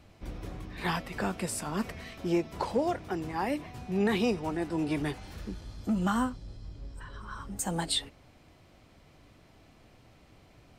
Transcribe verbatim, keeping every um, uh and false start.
राधिका के साथ ये घोर अन्याय नहीं होने दूंगी मैं। माँ, हम समझ रहे।